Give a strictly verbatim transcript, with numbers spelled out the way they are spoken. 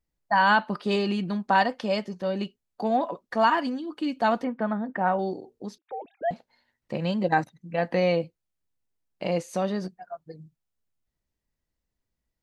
Tá, porque ele não para quieto, então ele com clarinho que ele estava tentando arrancar o os pontos, né. Tem nem graça, esse gato é é só Jesus na causa dele.